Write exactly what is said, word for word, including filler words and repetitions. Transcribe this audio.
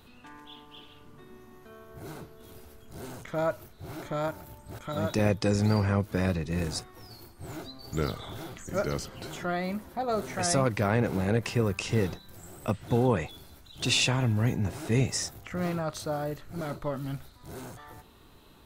Cut, cut, cut. My dad doesn't know how bad it is. No, he uh, doesn't. Train. Hello, train. I saw a guy in Atlanta kill a kid. A boy. Just shot him right in the face. Train outside my apartment.